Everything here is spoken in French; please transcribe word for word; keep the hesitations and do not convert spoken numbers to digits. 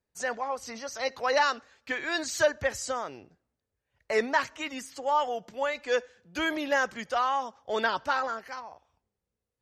disais, wow, c'est juste incroyable qu'une seule personne ait marqué l'histoire au point que deux mille ans plus tard, on en parle encore.